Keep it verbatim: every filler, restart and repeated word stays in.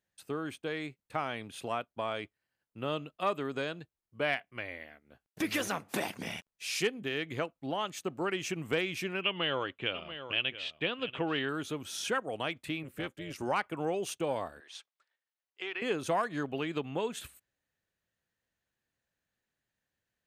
Thursday time slot by none other than Batman. Because I'm Batman. Shindig helped launch the British invasion in America, America. and extend the and careers of several nineteen fifties rock and roll stars. It is arguably the most